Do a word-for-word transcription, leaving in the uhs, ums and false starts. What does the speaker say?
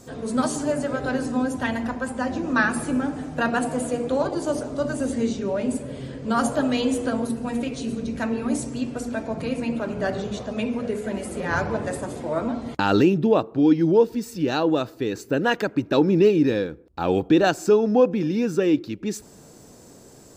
Os nossos reservatórios vão estar na capacidade máxima para abastecer todas as, todas as regiões. Nós também estamos com efetivo de caminhões-pipas para qualquer eventualidade a gente também poder fornecer água dessa forma. Além do apoio oficial à festa na capital mineira, a operação mobiliza equipes